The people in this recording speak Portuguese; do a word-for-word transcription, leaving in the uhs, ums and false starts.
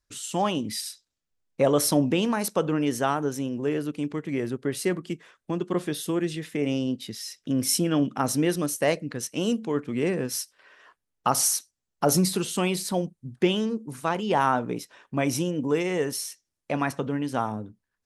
instruções, elas são bem mais padronizadas em inglês do que em português. Eu percebo que quando professores diferentes ensinam as mesmas técnicas em português, as, as instruções são bem variáveis, mas em inglês é mais padronizado.